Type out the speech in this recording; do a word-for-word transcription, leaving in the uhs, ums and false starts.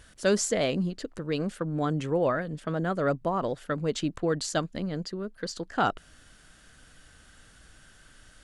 So saying, he took the ring from one drawer, and from another a bottle from which he poured something into a crystal cup.